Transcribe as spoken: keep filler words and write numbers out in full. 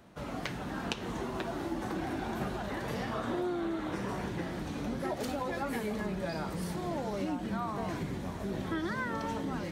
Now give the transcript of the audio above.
そうやな。